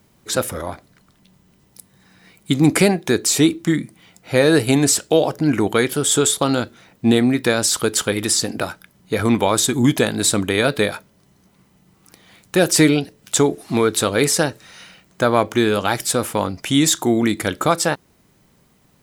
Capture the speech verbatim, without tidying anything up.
seksogfyrre. I den kendte T-by havde hendes orden Loreto-søstrene nemlig deres retrætecenter. Ja, hun var også uddannet som lærer der. Dertil tog Moder Teresa, der var blevet rektor for en pigeskole i Calcutta,